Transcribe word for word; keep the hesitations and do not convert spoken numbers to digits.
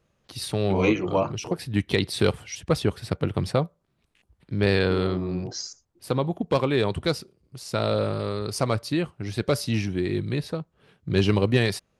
qui sont, Oui, je euh, vois. je crois que c'est du kitesurf. Je suis pas sûr que ça s'appelle comme ça, mais euh, Hmm, s- ça m'a beaucoup parlé. En tout cas, c- ça, ça m'attire. Je sais pas si je vais aimer ça, mais j'aimerais bien essayer.